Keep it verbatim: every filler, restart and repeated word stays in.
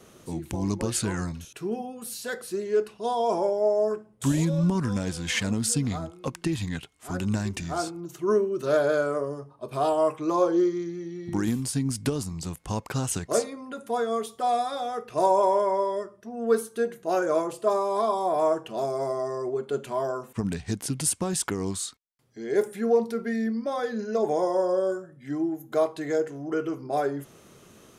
Obulabasarum. Too sexy at heart. Brian modernizes Shano singing, updating it for the nineties. And through there, a park light. Brian sings dozens of pop classics. I'm the fire starter, twisted fire starter with the turf. From the hits of the Spice Girls. If you want to be my lover, you've got to get rid of my